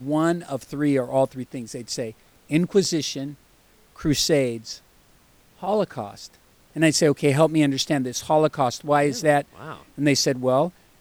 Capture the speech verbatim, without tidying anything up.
one of three or all three things. They'd say Inquisition, Crusades, Holocaust. And I'd say, okay, help me understand this Holocaust. Why is that? Wow. And they said, well,